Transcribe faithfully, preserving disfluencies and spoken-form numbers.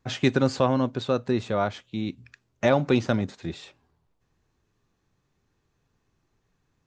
Acho que transforma numa pessoa triste. Eu acho que é um pensamento triste.